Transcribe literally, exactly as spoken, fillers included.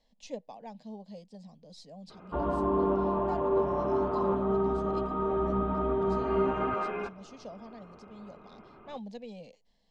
确保让客户可以正常的使用产品跟服务。那如果、呃、客户会问到说，哎，如果我们就是有什么什么需求的话，那你们这边有吗？那我们这边也